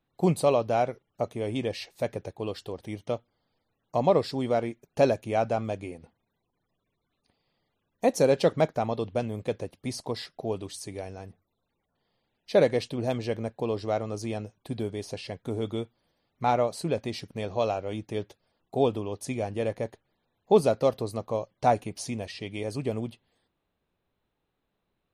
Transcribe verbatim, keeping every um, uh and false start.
Kuncz Aladár, aki a híres Fekete kolostort írta, a marosújvári Teleki Ádám meg én. Egyszerre csak megtámadott bennünket egy piszkos, koldus cigánylány. Seregestül hemzsegnek Kolozsváron az ilyen tüdővészesen köhögő, már a születésüknél halálra ítélt, kolduló cigány gyerekek, hozzá tartoznak a tájkép színességéhez ugyanúgy,